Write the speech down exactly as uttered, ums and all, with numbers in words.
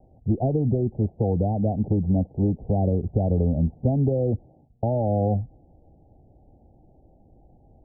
The other dates are sold out. That includes next week, Friday, Saturday, and Sunday. All